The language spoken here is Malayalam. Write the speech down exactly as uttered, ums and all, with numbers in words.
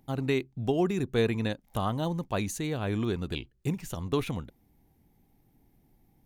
കാറിന്റെ ബോഡി റിപ്പയറിങ്ങിന് താങ്ങാവുന്ന പൈസയേ ആയുള്ളൂ എന്നതിൽ എനിക്ക് സന്തോഷമുണ്ട്.